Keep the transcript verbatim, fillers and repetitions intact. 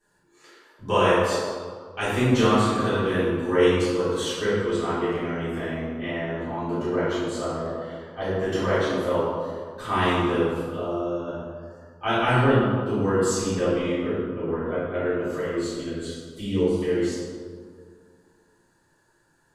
But I think Johnson could have been great, but the script was not giving her anything, and on the direction side, I the direction felt kind of, uh I I heard the word C W or the word I I heard the phrase, you know, "This feels very s"